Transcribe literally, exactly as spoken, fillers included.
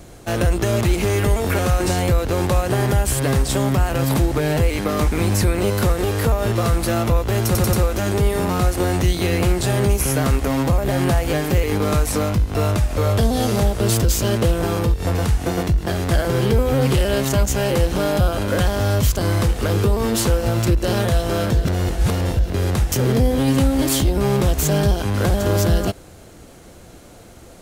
الان داری هیرون کراش نیادم بالن اصلا چون برات خوبه ای با میتونی کنی کال بام جواب تو تو تو داد نیوهاز من دیگه اینجا نیستم دنبالم نگرد ای باز این نباش تو صدرم همه نور گرفتن سایه ها رفتن من گم شدم تو دره تو نمیدونه چی اومد سر